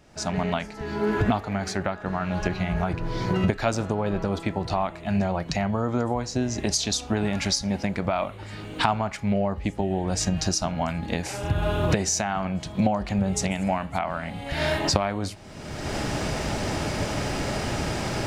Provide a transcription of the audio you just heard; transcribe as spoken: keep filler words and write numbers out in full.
Someone like Malcolm X or Doctor Martin Luther King, like, because of the way that those people talk and their like timbre of their voices, it's just really interesting to think about how much more people will listen to someone if they sound more convincing and more empowering. So I was